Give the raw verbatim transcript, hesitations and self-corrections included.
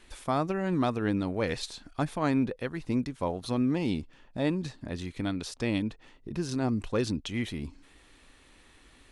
Father and mother in the West, I find everything devolves on me, and, as you can understand, it is an unpleasant duty.